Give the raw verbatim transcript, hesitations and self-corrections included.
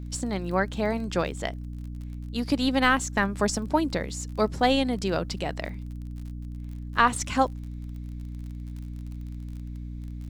person in your care enjoys it. You could even ask them for some pointers or play in a duo together. Ask help